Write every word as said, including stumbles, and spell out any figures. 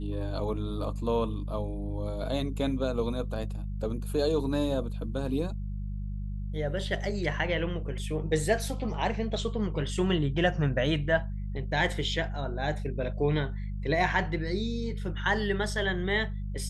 او الاطلال او ايا كان بقى الاغنيه بتاعتها. طب انت في اي اغنيه بتحبها ليها؟ يا باشا اي حاجه لام كلثوم، بالذات صوت ام- عارف انت صوت ام كلثوم اللي يجي لك من بعيد ده، انت قاعد في الشقه ولا قاعد في البلكونه، تلاقي حد بعيد في محل مثلا ما